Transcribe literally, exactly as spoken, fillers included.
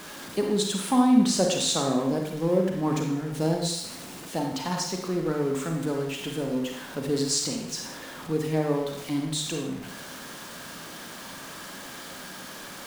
It was to find such a sorrow that Lord Mortimer thus fantastically rode from village to village of his estates, with herald and steward.